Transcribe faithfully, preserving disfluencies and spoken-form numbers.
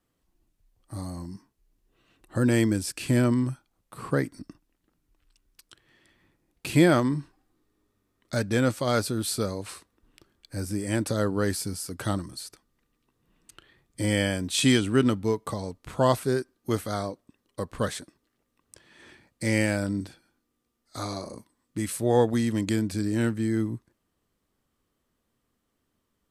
Um, her name is Kim Creighton. Kim identifies herself as the anti-racist economist. And she has written a book called Profit Without Oppression. And uh, before we even get into the interview,